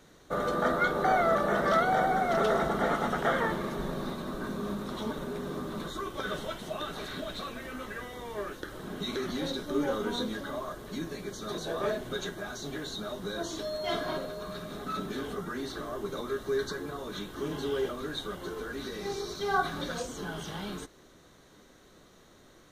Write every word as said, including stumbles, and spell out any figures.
You get used to food odors in your car. You think it smells fine, but your passengers smell this. New Febreze car with odor clear technology cleans away odors for up to thirty days. It smells nice.